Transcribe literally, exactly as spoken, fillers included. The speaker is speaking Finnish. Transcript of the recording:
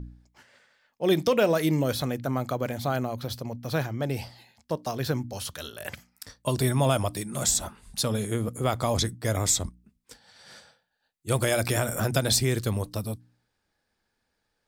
Olin todella innoissani tämän kaverin sainauksesta, mutta sehän meni totaalisen poskelleen. Oltiin molemmat innoissa. Se oli hyvä, hyvä kausi kerhossa, jonka jälkeen hän, hän tänne siirtyi, mutta tot,